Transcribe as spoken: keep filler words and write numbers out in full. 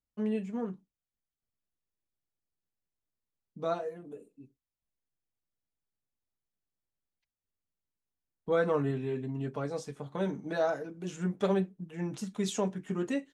Au milieu du monde. Bah, euh, bah, ouais, non, les, les, les milieux parisiens, c'est fort quand même. Mais euh, je vais me permettre d'une petite question un peu culottée.